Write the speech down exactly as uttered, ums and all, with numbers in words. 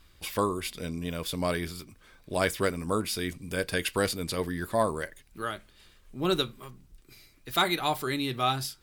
first, and, you know, if somebody's life-threatening emergency, that takes precedence over your car wreck. Right. One of the, if I could offer any advice,